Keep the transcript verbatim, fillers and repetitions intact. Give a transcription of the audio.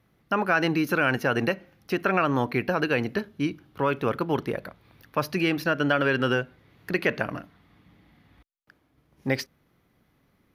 നമുക്ക് ആദ്യം ടീച്ചർ കാണിച്ച അതിൻ്റെ ചിത്രങ്ങളൊന്ന് നോക്കിയിട്ട് അത് കഴിഞ്ഞിട്ട് ഈ പ്രോജക്റ്റ് വർക്ക് പൂർത്തിയാക്കാം. ഫസ്റ്റ് ഗെയിംസിനകത്ത് എന്താണ് വരുന്നത്? ക്രിക്കറ്റാണ്. നെക്സ്റ്റ്